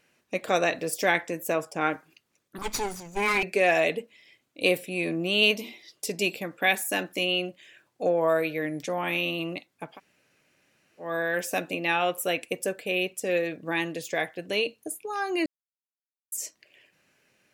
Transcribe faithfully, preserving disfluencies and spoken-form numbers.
I call that distracted self-talk, which is very good if you need to decompress something or you're enjoying a or something else. Like, it's okay to run distractedly as long as it's